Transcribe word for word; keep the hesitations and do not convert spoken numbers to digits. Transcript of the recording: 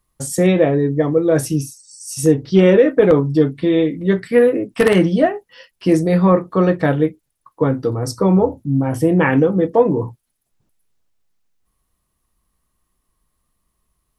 cera, digámoslo así, si se quiere, pero yo que yo cre- creería que es mejor colocarle cuanto más como, más enano me pongo.